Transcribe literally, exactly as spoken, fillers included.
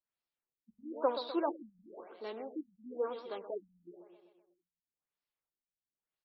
Comme sous la la musique bruyante d'un cavalier.